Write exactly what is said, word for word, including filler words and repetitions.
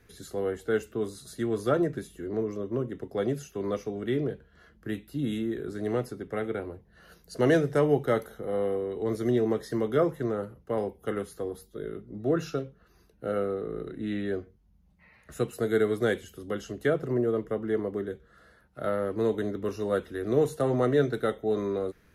Слова. Я считаю, что с его занятостью ему нужно в ноги поклониться, что он нашел время прийти и заниматься этой программой. С момента того, как э, он заменил Максима Галкина, палок колес стало больше. Э, и, собственно говоря, вы знаете, что с Большим театром у него там проблемы были, э, много недоброжелателей. Но с того момента, как он